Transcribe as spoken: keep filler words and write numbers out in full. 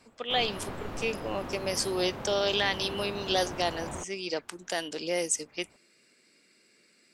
por la info porque como que me sube todo el ánimo y las ganas de seguir apuntándole a ese objetivo.